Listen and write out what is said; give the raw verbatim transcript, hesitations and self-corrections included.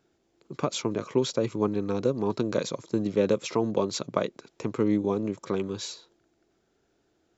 apart from their close ties with one another mountain Guides often develop strong bonds albeit temporary ones with climbers